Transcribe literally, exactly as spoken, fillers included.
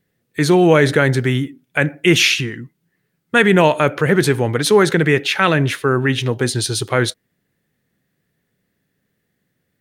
is always going to be an issue. Maybe not a prohibitive one, but it's always going to be a challenge for a regional business as opposed